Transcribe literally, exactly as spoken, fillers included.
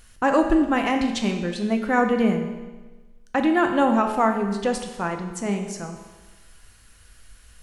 I opened my antechambers, and they crowded in. I do not know how far he was justified in saying so.